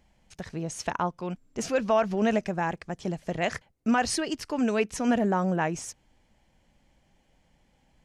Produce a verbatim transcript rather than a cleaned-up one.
wees vir Elkon. Dis voorwaar wonderlike werk wat julle verrig, maar so iets kom nooit sonder 'n lang lys.